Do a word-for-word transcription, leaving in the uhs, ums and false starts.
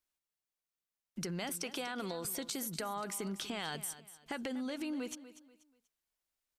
Domestic animals such as dogs and cats have been living with